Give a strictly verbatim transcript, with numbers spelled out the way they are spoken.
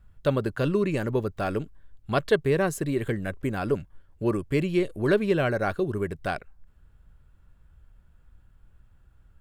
தமது கல்லூரி அனுபவத்தாலும் மற்ற பேராசிரியர்கள் நட்பினாலும் ஒரு பெரிய உளவியலாளராக உருவெடுத்தார்.